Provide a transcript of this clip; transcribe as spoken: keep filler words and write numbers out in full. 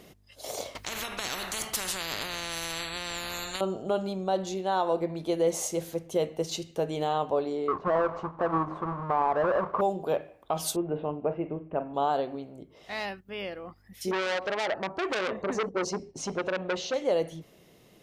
E vabbè, ho detto, cioè, eh, Non, non immaginavo che mi chiedessi effettivamente città di Napoli, cioè città di- sul mare. E comunque al sud sono quasi tutte a mare, quindi è vero, si sì. deve trovare. Ma poi per per esempio si, si potrebbe scegliere tipo